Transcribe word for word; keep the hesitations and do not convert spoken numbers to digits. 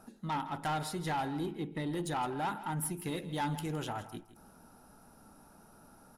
ma ha tarsi gialli e pelle gialla anziché bianchi rosati.